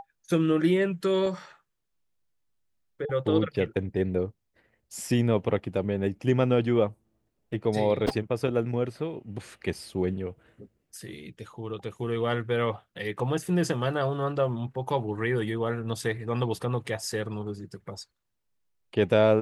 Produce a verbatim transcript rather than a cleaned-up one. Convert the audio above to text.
somnoliento, pero todo Uy, ya tranquilo. te entiendo. Sí, no, por aquí también. El clima no ayuda. Y como Sí, recién pasó el almuerzo, uf, qué sueño. sí, te juro, te juro igual, pero eh, como es fin de semana, uno anda un poco aburrido. Yo igual, no sé, ando buscando qué hacer, no sé si te pasa. ¿Qué tal?